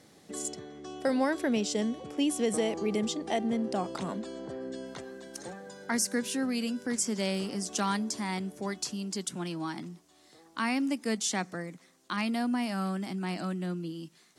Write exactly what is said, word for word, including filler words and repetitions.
For more information, please visit redemption edmond dot com. Our scripture reading for today is John ten, fourteen to twenty-one. I am the good shepherd. I know my own, and my own know me.